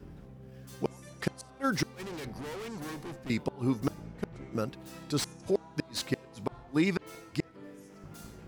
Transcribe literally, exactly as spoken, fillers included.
Well, consider joining a growing group of people who've made a commitment to support these kids by leaving